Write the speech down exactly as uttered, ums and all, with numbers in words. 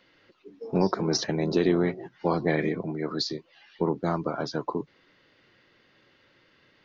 Mwuka Muziranenge ari we uhagarariye umuyobozi w'urugamba aza ku